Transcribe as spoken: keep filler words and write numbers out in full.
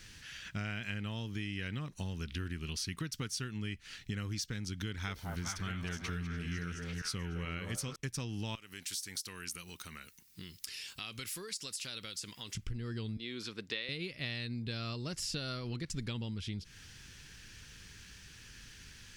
uh, and all the, uh, not all the dirty little secrets, but certainly, you know, he spends a good half of his time there during the year. So uh, it's, a, it's a lot of interesting stories that will come out. Hmm. Uh, but first, let's chat about some entrepreneurial news of the day, and uh, let's, uh, we'll get to the gumball machines.